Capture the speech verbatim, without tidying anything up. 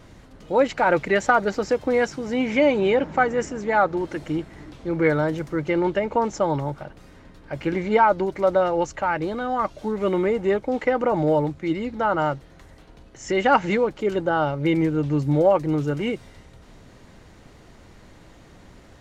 Hoje, cara, eu queria saber se você conhece os engenheiros que fazem esses viadutos aqui em Uberlândia, porque não tem condição não, cara. Aquele viaduto lá da Oscarina é uma curva no meio dele com quebra-mola, um perigo danado. Você já viu aquele da Avenida dos Mognos ali?